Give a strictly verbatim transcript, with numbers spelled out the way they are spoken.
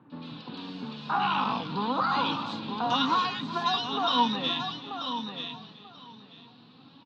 Oh, great! A high-fat moment!